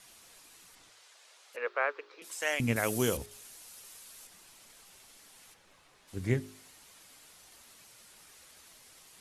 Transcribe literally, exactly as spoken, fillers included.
And if I have to keep saying it, I will. Forgive.